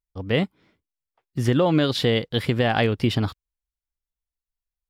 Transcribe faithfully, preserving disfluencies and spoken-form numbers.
הרבה. זה לא אומר שרכיבי ה-איי או טי שאנחנו